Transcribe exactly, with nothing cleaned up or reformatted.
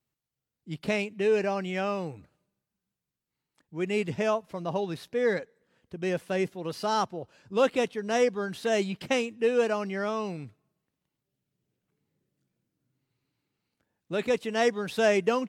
You can't do it on your own. We need help from the Holy Spirit to be a faithful disciple. Look at your neighbor and say, you can't do it on your own. Look at your neighbor and say, don't